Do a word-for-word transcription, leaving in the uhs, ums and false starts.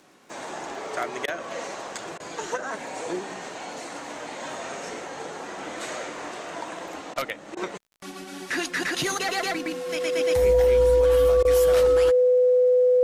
Time to go. Okay.